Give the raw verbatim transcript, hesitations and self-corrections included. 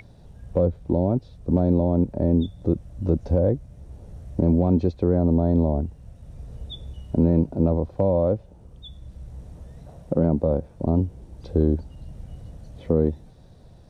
both lines, the main line and the, the tag, and one just around the main line, and then another five around both. One, two, three,